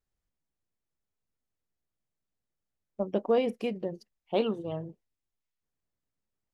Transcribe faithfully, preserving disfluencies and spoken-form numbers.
طب ده كويس جدا، حلو يعني.